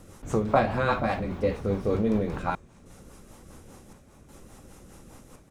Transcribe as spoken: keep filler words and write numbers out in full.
ศูนย์ แปด ห้า แปด หนึ่ง เจ็ด ศูนย์ ศูนย์ หนึ่ง หนึ่งครับ